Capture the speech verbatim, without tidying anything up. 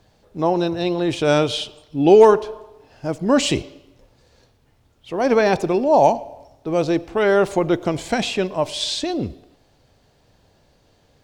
known in English as Lord, have mercy. So right away after the law, there was a prayer for the confession of sin.